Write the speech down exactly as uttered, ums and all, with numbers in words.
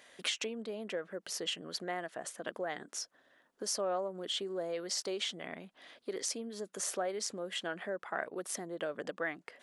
Extreme danger of her position was manifest at a glance. The soil on which she lay was stationary, yet it seemed as if the slightest motion on her part would send it over the brink.